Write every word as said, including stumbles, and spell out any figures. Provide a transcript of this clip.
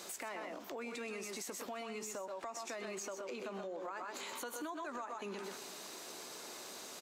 scale. All you're doing is disappointing yourself, frustrating yourself even more, right? So it's not the right thing to do.